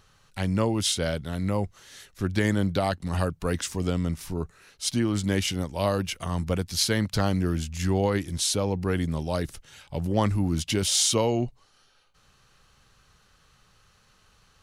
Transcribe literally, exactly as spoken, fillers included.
I know it's sad, and I know for Dana and Doc, my heart breaks for them and for Steelers Nation at large, um, but at the same time, there is joy in celebrating the life of one who was just so